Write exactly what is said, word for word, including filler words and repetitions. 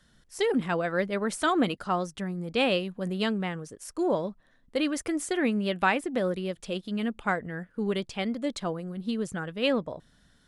Soon, however, there were so many calls during the day when the young man was at school that he was considering the advisability of taking in a partner who would attend to the towing when he was not available.